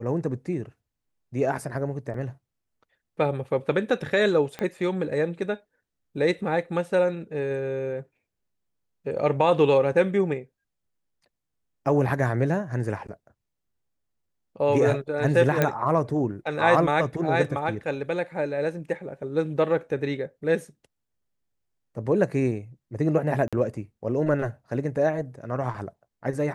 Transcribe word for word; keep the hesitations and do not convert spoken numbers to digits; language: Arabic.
ولو انت بتطير، دي احسن حاجه ممكن تعملها. فاهمة فاهم. طب انت تخيل لو صحيت في يوم من الايام كده، لقيت معاك مثلا آه، آه، أربعة دولار، هتعمل بيهم ايه؟ اول حاجه هعملها هنزل احلق. اه، دي أه... انا أنا هنزل شايف احلق يعني. على طول انا قاعد على معاك طول من غير قاعد معاك تفكير. خلي بالك، ح- لازم تحلق، خلي- لازم تدرج تدريجة لازم. طب بقول لك ايه، ما تيجي نروح نحلق دلوقتي؟ ولا اقوم انا خليك انت قاعد، انا اروح احلق. عايز اي